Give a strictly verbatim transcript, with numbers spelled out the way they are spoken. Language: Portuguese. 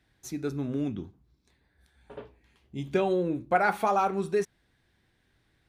conhecidas no mundo. Então, para falarmos desse